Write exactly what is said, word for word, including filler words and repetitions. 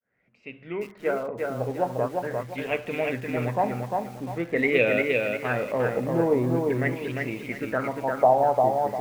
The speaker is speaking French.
C'est de l'eau qui a faut revoir quoi, directement depuis mon camp, ce qui fait qu'elle est, heu, enfin, l'eau est magnifique, c'est totalement transparent.